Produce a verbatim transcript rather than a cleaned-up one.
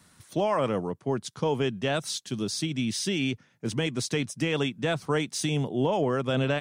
Florida reports COVID deaths to the C D C has made the state's daily death rate seem lower than it